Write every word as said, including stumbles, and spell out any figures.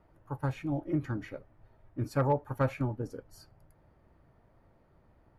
professional internship in several professional visits.